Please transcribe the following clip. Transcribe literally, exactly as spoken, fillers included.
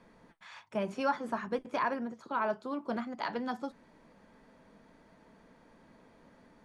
كانت في واحده صاحبتي قبل ما تدخل على طول كنا احنا اتقابلنا صدفه